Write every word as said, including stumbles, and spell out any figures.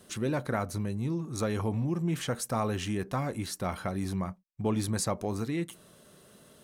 veľakrát zmenil, za jeho múrmi však stále žije tá istá charizma. Boli sme sa pozrieť,